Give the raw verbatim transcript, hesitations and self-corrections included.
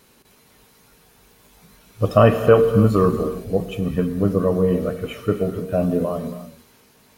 But I felt miserable watching him wither away like a shriveled dandelion.